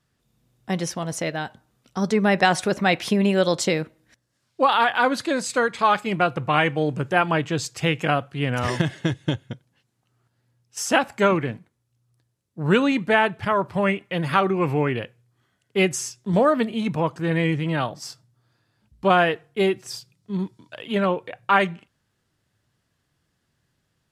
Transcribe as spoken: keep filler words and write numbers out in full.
I just want to say that. I'll do my best with my puny little two. Well, I, I was going to start talking about the Bible, but that might just take up, you know. Seth Godin. Really bad PowerPoint and how to avoid it. It's more of an ebook than anything else. But it's, you know, I...